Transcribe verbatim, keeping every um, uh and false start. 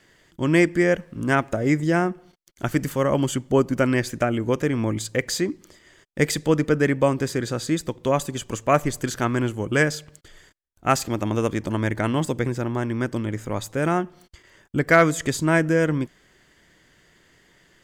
Ο Napier, μια από τα ίδια. Αυτή τη φορά όμως η πόντ του ήταν αισθητά λιγότερη, μόλις έξι. έξι πόντι, πέντε rebound, τέσσερα assist, οκτώ άστοχες προσπάθειες, τρεις χαμένες βολές. Άσχημα τα μαντάτα από τον Αμερικανό στο παιχνίδι Αρμάνι με τον Ερυθρό Αστέρα. Λεκάβιτσος και Σνάιντερ.